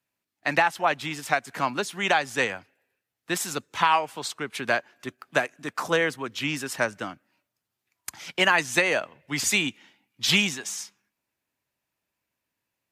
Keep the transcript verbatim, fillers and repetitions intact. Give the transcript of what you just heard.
And that's why Jesus had to come. Let's read Isaiah. This is a powerful scripture that, de- that declares what Jesus has done. In Isaiah, we see Jesus